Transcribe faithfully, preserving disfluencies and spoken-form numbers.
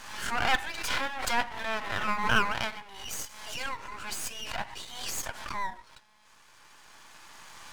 For every ten dead men among our enemies, you will receive a piece of gold.